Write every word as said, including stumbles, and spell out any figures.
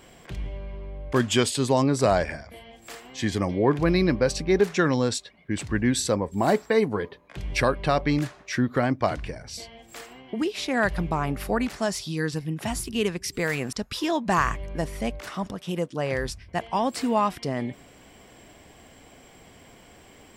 for just as long as I have. She's an award-winning investigative journalist who's produced some of my favorite chart-topping true crime podcasts. We share a combined forty plus years of investigative experience to peel back the thick, complicated layers that all too often